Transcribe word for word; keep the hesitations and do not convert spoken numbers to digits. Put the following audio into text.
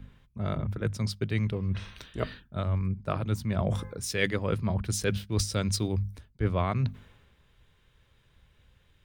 äh, verletzungsbedingt. Und ja. ähm, da hat es mir auch sehr geholfen, auch das Selbstbewusstsein zu bewahren.